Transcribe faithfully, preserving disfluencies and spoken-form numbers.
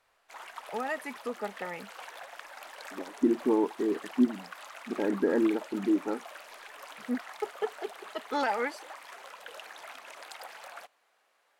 وأنا تيك توكر كمان. باحكي لِك هو آآ أكيد بتاعة بقال اللي تحت البيت ها؟ لأ مش